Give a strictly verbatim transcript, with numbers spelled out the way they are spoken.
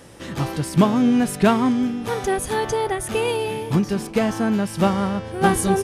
Auf das Morgen, das kommt und das heute, das geht und das gestern, das war, was uns